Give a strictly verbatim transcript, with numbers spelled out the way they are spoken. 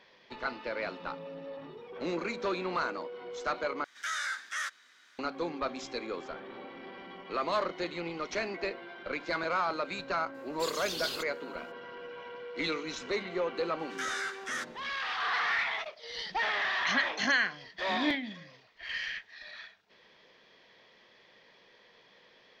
realtà. Un rito inumano sta per mangiare una tomba misteriosa. La morte di un innocente richiamerà alla vita un'orrenda creatura. Il risveglio della mummia.